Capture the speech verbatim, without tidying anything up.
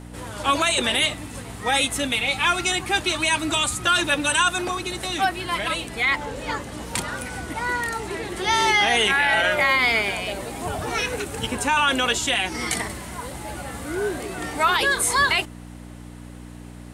Oh, wait a minute. Wait a minute. How are we going to cook it? We haven't got a stove, we haven't got an oven. What are we going to do? Oh, you like Ready? That? Yeah. There you go. Okay. You can tell I'm not a chef. Right.